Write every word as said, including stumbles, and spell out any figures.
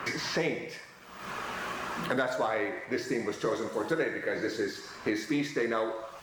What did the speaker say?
saint. And that's why this theme was chosen for today, because this is his feast day. Now,